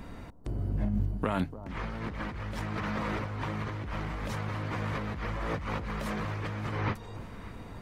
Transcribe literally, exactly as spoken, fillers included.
Run.